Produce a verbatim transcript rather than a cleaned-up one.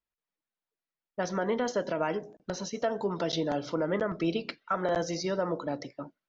Les maneres de treball necessiten compaginar el fonament empíric amb la decisió democràtica.